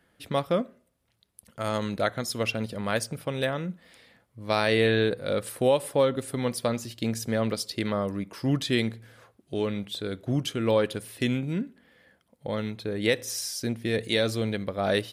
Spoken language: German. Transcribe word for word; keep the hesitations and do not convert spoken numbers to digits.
ich mache. Ähm, da kannst du wahrscheinlich am meisten von lernen, weil äh, vor Folge fünfundzwanzig ging es mehr um das Thema Recruiting und äh, gute Leute finden. Und äh, jetzt sind wir eher so in dem Bereich